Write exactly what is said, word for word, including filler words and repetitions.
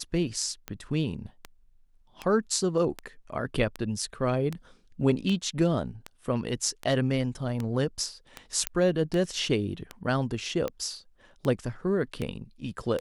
space between. "Hearts of oak," our captains cried, when each gun, from its adamantine lips, spread a death shade round the ships, like the hurricane eclipse.